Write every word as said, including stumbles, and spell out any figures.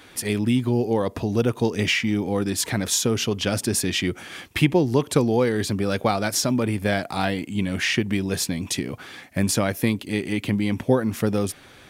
it's a legal or a political issue or this kind of social justice issue, people look to lawyers and be like, wow, that's somebody that I, you know, should be listening to. And so I think it, it can be important for those